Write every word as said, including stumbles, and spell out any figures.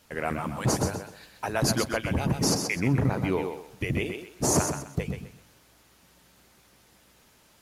Gran muestra a las localidades en un radio de de Santén.